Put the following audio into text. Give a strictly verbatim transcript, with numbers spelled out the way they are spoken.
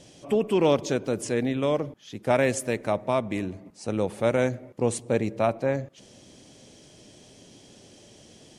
tuturor cetățenilor și care este capabil să le ofere prosperitate